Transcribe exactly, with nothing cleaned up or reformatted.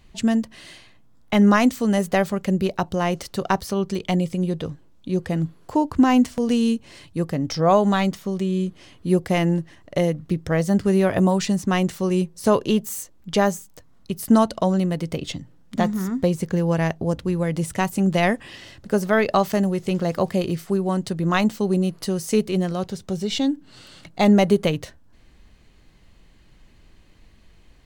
management. And mindfulness, therefore, can be applied to absolutely anything you do. You can cook mindfully, you can draw mindfully, you can uh, be present with your emotions mindfully. So it's just, it's not only meditation. That's mm-hmm. basically what I, what we were discussing there. Because very often we think like, okay, if we want to be mindful, we need to sit in a lotus position and meditate.